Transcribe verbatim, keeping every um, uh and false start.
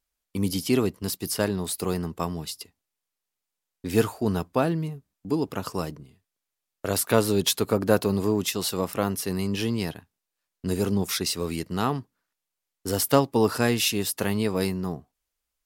и медитировать на специально устроенном помосте. Вверху на пальме было прохладнее. Рассказывает, что когда-то он выучился во Франции на инженера, но, вернувшись во Вьетнам, застал полыхающую в стране войну.